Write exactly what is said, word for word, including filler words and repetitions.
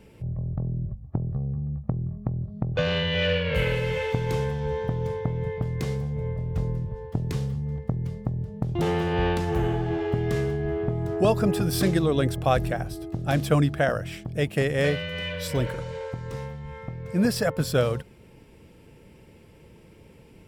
Welcome to the Singular Links podcast. I'm Tony Parrish, a k a. Slinker. In this episode,